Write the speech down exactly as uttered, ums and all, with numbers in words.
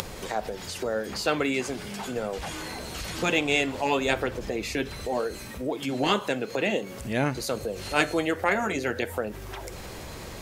happens, where somebody isn't, you know, putting in all the effort that they should, or what you want them to put in yeah. to something. Like when your priorities are different,